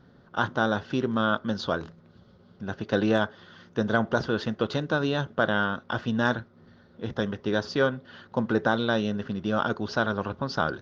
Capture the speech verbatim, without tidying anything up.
hasta la firma mensual. La Fiscalía tendrá un plazo de ciento ochenta días para afinar esta investigación, completarla y en definitiva acusar a los responsables.